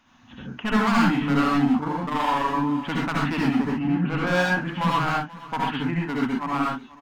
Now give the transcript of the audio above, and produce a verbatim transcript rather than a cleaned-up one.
Kierowaliśmy rolników do przedstawicieli technicznych, żeby być może poprzez wizytę wykonać